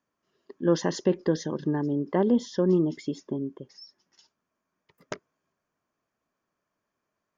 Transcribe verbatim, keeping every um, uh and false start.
Los aspectos ornamentales son inexistentes.